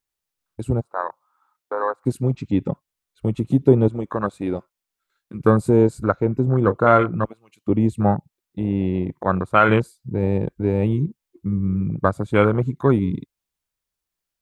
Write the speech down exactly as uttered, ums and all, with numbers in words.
Es un estado, pero es que es muy chiquito. Es muy chiquito y no es muy conocido. Entonces, la gente es muy local, no ves mucho turismo y cuando sales de, de ahí, mm, vas a Ciudad de México y